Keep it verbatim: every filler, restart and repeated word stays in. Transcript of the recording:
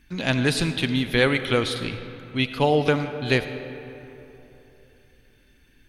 And listen to me very closely. We call them lift.